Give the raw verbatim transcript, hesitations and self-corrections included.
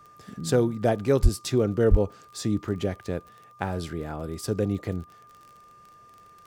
So that guilt is too unbearable, so you project it as reality. So then you can